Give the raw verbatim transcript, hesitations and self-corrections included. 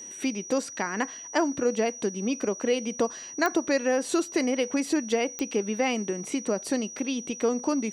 Fidi Toscana è un progetto di microcredito nato per sostenere quei soggetti che, vivendo in situazioni critiche o in condizioni